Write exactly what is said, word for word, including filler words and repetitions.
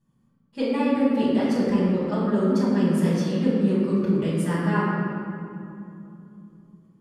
Hiện nay đơn vị đã trở thành một ông lớn trong ngành giải trí được nhiều cầu thủ đánh giá cao.